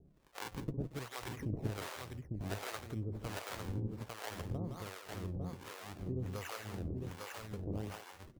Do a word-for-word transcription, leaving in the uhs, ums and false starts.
Zdarzenie, zdarzenie